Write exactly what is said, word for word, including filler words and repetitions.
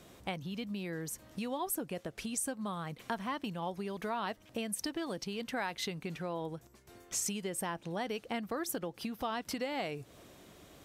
and heated mirrors. You also get the peace of mind of having all-wheel drive and stability and traction control. See this athletic and versatile Q five today.